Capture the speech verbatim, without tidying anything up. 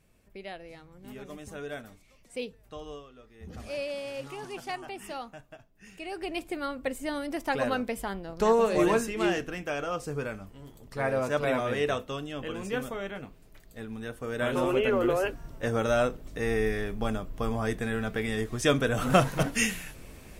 respirar, digamos, ¿no? Y hoy comienza el verano. Sí. Todo lo que está eh, Creo que ya empezó. Creo que en este mo- preciso momento está claro. como empezando. Todo por igual, encima y... de treinta grados es verano. Claro, sea primavera, otoño. El por mundial encima... fue verano. El mundial fue verano. Fue ídolo, ¿eh? Es verdad. Eh, bueno, podemos ahí tener una pequeña discusión, pero